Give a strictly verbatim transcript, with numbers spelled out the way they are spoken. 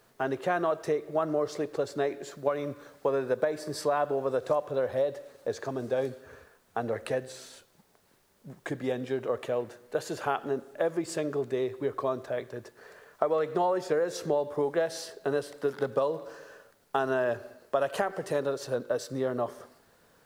and they cannot take one more sleepless night worrying whether the basin slab over the top of their head is coming down and their kids could be injured or killed. This is happening every single day we are contacted. I will acknowledge there is small progress in this, the, the bill, and, uh, but I can't pretend that it's, it's near enough.